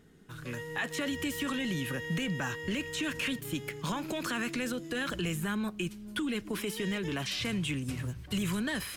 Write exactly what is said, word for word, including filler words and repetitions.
Actualité sur le livre, débats, lecture critique, rencontres avec les auteurs, les amants et tous les professionnels de la chaîne du livre. Livre neuf,